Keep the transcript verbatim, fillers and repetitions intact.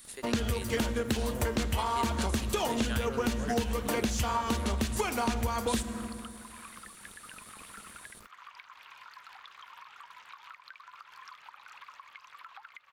You look in the food for the part. Don't you know when food will get sharp. When I was